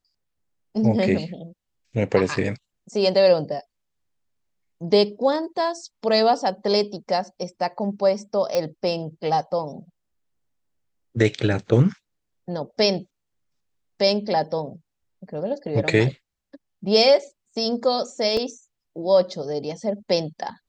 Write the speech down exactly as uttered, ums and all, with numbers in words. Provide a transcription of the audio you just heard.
Ok, me parece Ajá. bien. Siguiente pregunta. ¿De cuántas pruebas atléticas está compuesto el penclatón? ¿De Clatón? No, pen, penclatón. Creo que lo escribieron mal. Ok. Diez, cinco, seis u ocho. Debería ser penta.